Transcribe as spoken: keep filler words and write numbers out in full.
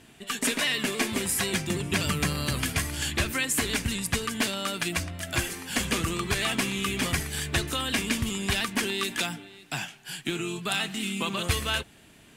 Say hello, mo say to doro. Your friends say please don't love you. Orobe ami mo, they calling me heartbreaker. Yoruba di, baba to ba.